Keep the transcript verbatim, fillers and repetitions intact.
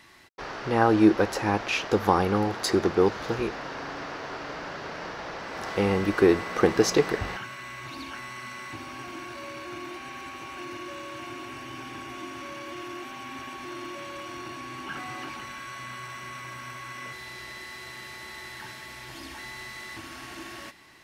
Now you attach the vinyl to the build plate, and you could print the sticker.